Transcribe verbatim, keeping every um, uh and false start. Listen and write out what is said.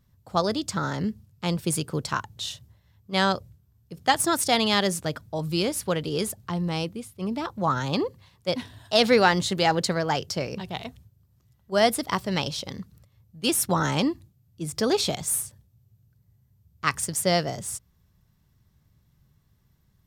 quality time, and physical touch. Now, if that's not standing out as like obvious what it is, I made this thing about wine that everyone should be able to relate to. Okay. Words of affirmation. This wine is delicious. Acts of service.